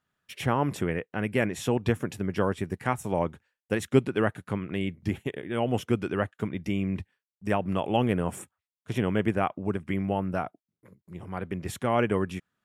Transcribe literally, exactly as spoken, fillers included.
charm to it. And again, it's so different to the majority of the catalogue that it's good that the record company, de- almost good that the record company deemed the album not long enough, because, you know, maybe that would have been one that, you know, might have been discarded or